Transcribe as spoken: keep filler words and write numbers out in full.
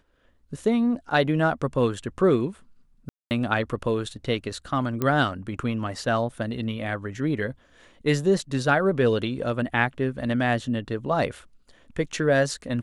The thing I do not propose to prove, the thing I propose to take as common ground between myself and any average reader, is this desirability of an active and imaginative life, picturesque and